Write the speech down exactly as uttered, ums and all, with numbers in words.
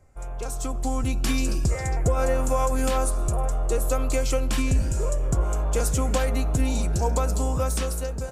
Just to pull the key, whatever we hustle, there's some cash on key. Just to buy the cream, Mobas Burger so seven.